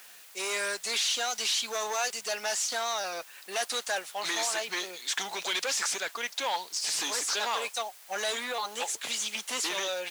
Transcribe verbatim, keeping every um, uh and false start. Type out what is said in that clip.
Et euh, des chiens, des chihuahuas, des dalmatiens, euh, la totale, franchement. Mais, là, il mais peut... ce que vous comprenez pas, c'est que c'est la collector, hein. c'est ouais, très rare. On l'a eu en exclusivité sur... Les... Euh,